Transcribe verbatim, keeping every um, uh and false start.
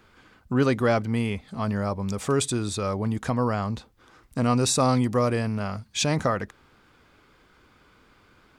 really grabbed me on your album. The first is uh, When You Come Around. And on this song, you brought in uh, Shankar to